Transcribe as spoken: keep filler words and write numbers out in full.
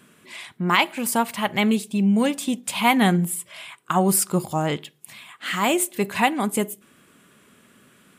Microsoft hat nämlich die Multi-Tenants ausgerollt. Heißt, wir können uns jetzt